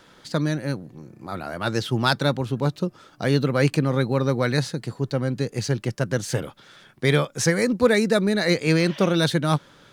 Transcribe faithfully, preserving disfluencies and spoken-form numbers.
También, eh, bueno, además de Sumatra, por supuesto, hay otro país que no recuerdo cuál es, que justamente es el que está tercero. Pero se ven por ahí también eh, eventos relacionados